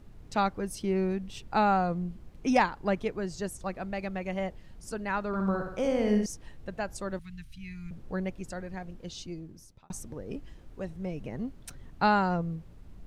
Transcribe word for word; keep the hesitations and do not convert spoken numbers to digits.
talk was huge. Um, yeah, like it was just like a mega, mega hit. So now the rumor is that that's sort of when the feud, where Nicki started having issues possibly with Megan. Um,